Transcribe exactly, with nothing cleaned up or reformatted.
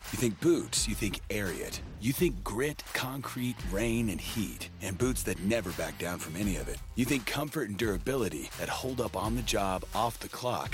You think boots, you think Ariat. You think grit, concrete, rain, and heat. And boots that never back down from any of it. You think comfort and durability that hold up on the job, off the clock,